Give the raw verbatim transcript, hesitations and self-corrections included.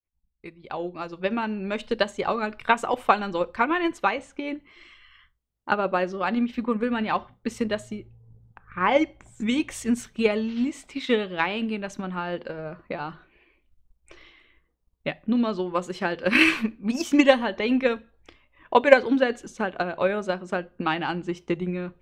in die Augen. Also wenn man möchte, dass die Augen halt krass auffallen, dann soll, kann man ins Weiß gehen. Aber bei so Anime-Figuren will man ja auch ein bisschen, dass sie halbwegs ins Realistische reingehen, dass man halt, äh, ja, ja, nur mal so, was ich halt, äh, wie ich mir das halt denke. Ob ihr das umsetzt, ist halt äh, eure Sache, ist halt meine Ansicht der Dinge.